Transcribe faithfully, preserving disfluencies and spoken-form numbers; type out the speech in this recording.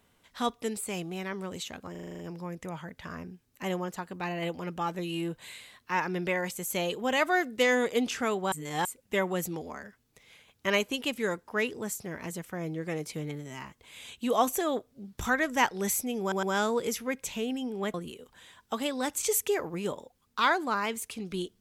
help them say, man, I'm really struggling. I'm going through a hard time. I didn't want to talk about it. I didn't want to bother you. I'm embarrassed to say. Whatever their intro was, there was more. And I think if you're a great listener as a friend, you're going to tune into that. You also, part of that listening well is retaining well you. Okay, let's just get real. Our lives can be